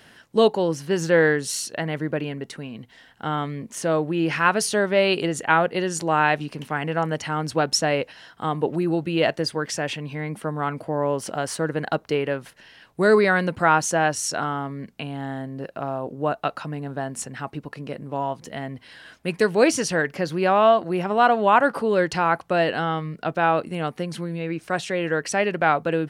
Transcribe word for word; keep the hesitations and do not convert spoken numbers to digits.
locals, visitors, and everybody in between. Um, so we have a survey. It is out. It is live. You can find it on the town's website. Um, but we will be at this work session hearing from Ron Quarles, uh, sort of an update of where we are in the process, um, and uh, what upcoming events and how people can get involved and make their voices heard. Because we all we have a lot of water cooler talk, but um, about you know things we may be frustrated or excited about. But it would